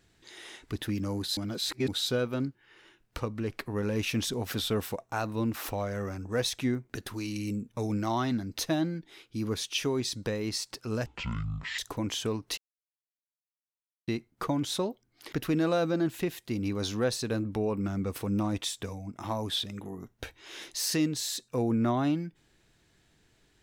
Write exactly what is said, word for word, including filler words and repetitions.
Between oh one and oh seven, Public Relations Officer for Avon Fire and Rescue. Between oh nine and ten, he was Choice-Based Lettings Consulting Consul. Between eleven and fifteen, he was resident board member for Nightstone Housing Group. Since oh nine,